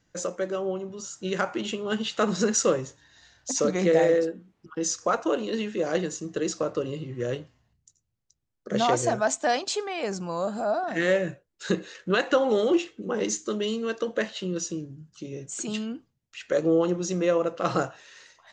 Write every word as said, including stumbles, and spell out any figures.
é só pegar um ônibus e rapidinho a gente tá nos Lençóis. Só é que é umas quatro horinhas de viagem, assim, três, quatro horinhas de viagem. Nossa, chegar. É bastante mesmo. Uhum. É, não é tão longe, mas também não é tão pertinho, assim. Que Sim. A gente pega um ônibus e meia hora tá lá.